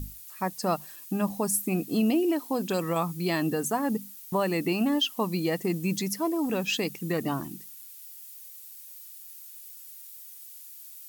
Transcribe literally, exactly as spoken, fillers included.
حتی نخستین ایمیل خود را راه بیاندازد، والدینش هویت دیجیتال او را شکل دادند.